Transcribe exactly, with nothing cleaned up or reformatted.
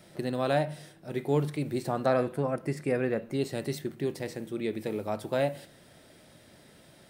देने वाला है। रिकॉर्ड्स की भी शानदार है दोस्तों, अड़तीस की एवरेज रहती है, सैंतीस फिफ्टी और छः सेंचुरी अभी तक लगा चुका है।